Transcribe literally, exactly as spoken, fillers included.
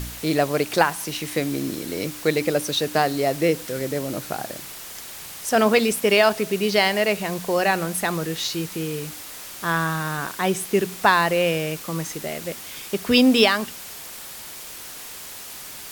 i lavori classici femminili, quelli che la società gli ha detto che devono fare. Sono quegli stereotipi di genere che ancora non siamo riusciti a, a estirpare come si deve. E quindi anche